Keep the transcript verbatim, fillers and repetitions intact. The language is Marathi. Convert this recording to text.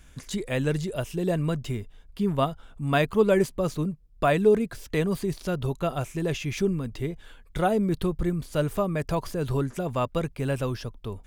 ची ॲलर्जी असलेल्यांमध्ये किंवा मॅक्रोलाइड्सपासून पायलोरिक स्टेनोसिसचा धोका असलेल्या शिशूंमध्ये ट्रायमिथोप्रिम सल्फामेथॉक्सॅझोलचा वापर केला जाऊ शकतो.